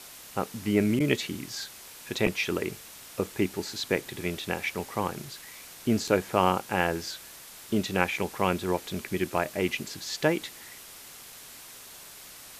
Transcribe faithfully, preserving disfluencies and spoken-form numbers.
uh, the immunities, potentially, of people suspected of international crimes, insofar as international crimes are often committed by agents of state,